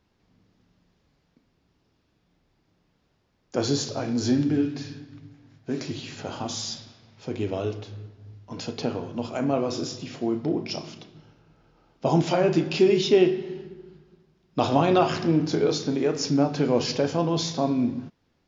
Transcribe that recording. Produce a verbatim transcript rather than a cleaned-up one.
Das ist ein Sinnbild wirklich für Hass, für Gewalt und für Terror. Noch einmal, was ist die frohe Botschaft? Warum feiert die Kirche nach Weihnachten zuerst den Erzmärtyrer Stephanus, dann